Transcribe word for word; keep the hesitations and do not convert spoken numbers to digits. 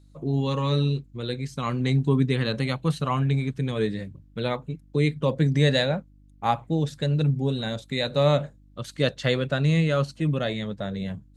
Overall मतलब कि surrounding को भी देखा जाता है कि आपको सराउंडिंग की कितनी नॉलेज है। मतलब आपको कोई एक टॉपिक दिया जाएगा, आपको उसके अंदर बोलना है, उसके या तो उसकी अच्छाई बतानी है या उसकी बुराइयां बतानी है।